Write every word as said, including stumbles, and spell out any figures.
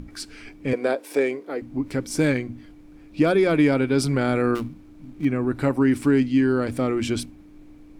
And that thing, I kept saying, yada, yada, yada, doesn't matter. You know, recovery for a year, I thought it was just